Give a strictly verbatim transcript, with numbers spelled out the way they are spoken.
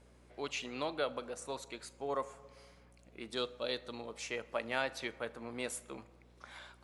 Очень много богословских споров идет по этому вообще понятию, по этому месту.